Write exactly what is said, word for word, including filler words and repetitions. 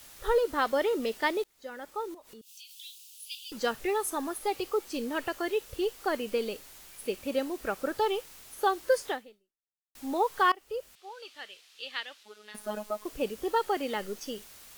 ଭଳି ଭାବରେ ମେକାନିକ ଜଣକ ମୋ ଇଞ୍ଜିନର ଜଟିଳ ସମସ୍ୟାଟିକୁ ଚିହ୍ନଟ କରି ଠିକ୍ କରିଦେଲେ। ସେଥିରେ ମୁଁ ପ୍ରକୃତରେ ସନ୍ତୁଷ୍ଟ ହେଲି। ମୋ କାରଟି ପୁଣି ଥରେ ଏହାର ପୁରୁଣା ସ୍ୱରୂପକୁ ଫେରିଥିବା ପରି ଲାଗୁଛି।